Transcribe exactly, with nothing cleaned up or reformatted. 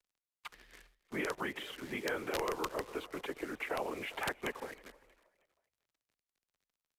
We have reached the end, however, of this particular challenge technically.